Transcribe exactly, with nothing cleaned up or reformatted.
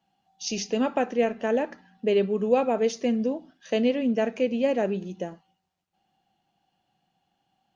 Sistema patriarkalak bere burua babesten du genero indarkeria erabilita.